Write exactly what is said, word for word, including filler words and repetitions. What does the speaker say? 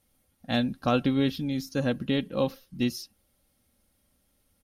And cultivation is the habitat of this.